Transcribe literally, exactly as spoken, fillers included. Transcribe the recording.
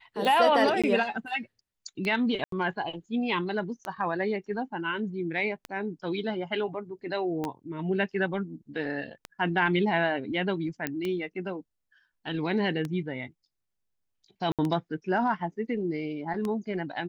لا حاساه والله، تلقيح. لا أصل أنا جنبي اما سألتيني عمالة ابص حواليا كده، فانا عندي مراية ستاند طويلة، هي حلوة برضو كده ومعمولة كده برضو بحد عاملها يدوي وفنية كده، والوانها لذيذة يعني. فلما بصيت لها حسيت ان هل ممكن ابقى